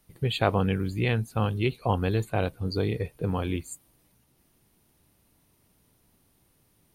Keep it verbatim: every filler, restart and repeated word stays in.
ریتم شبانه‌روزی انسان یک عامل سرطانزای احتمالی است.